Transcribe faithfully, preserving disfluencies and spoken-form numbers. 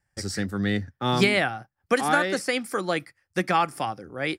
It's the same for me. Um, yeah, but it's not I, the same for like The Godfather, right?